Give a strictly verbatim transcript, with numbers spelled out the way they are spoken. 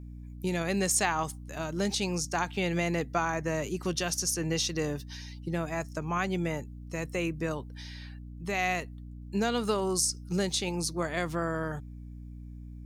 you know, in the South, uh, lynchings documented by the Equal Justice Initiative, you know, at the monument that they built, that none of those lynchings were ever